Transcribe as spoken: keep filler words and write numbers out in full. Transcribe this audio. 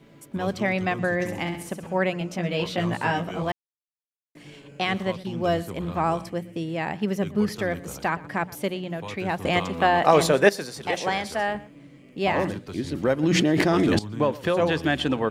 military members and supporting intimidation of elections, and that he was involved with the, uh, he was a booster of the Stop Cop City, you know, Treehouse Antifa. Oh, so this is a seditionist. Atlanta. Yeah. Oh, he's a revolutionary communist. Well, Phil so, just mentioned the word